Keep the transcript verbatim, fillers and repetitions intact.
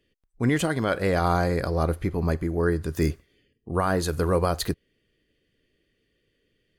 When you're talking about A I, a lot of people might be worried that the rise of the robots could